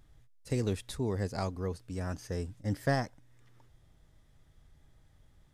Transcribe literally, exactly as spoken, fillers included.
Taylor's tour has outgrossed Beyonce. In fact,